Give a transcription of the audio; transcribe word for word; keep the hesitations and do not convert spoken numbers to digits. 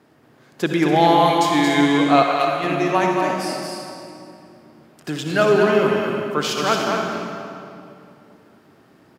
to belong to a community like this. There's no room for struggling.